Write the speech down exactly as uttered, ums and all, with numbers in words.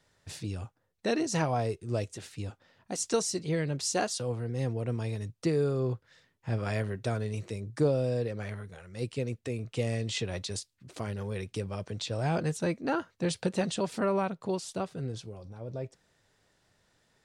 feel. That is how I like to feel. I still sit here and obsess over, man, what am I going to do? Have I ever done anything good? Am I ever going to make anything again? Should I just find a way to give up and chill out? And it's like, no, there's potential for a lot of cool stuff in this world. And I would like to